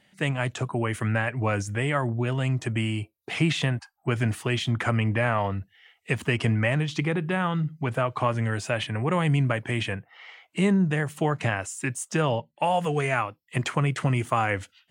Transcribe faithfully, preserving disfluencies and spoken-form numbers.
thing I took away from that was they are willing to be patient with inflation coming down if they can manage to get it down without causing a recession. And what do I mean by patient? In their forecasts, it's still all the way out in twenty twenty-five.